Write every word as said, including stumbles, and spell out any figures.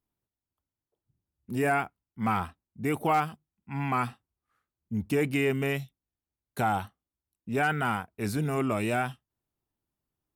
ya ma dịkwa mma nke ga-eme ka ya na ezinụlọ ya